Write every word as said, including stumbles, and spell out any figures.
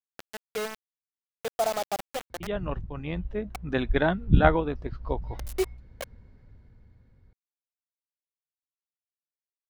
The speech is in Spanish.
Orilla norponiente del Gran Lago de Texcoco.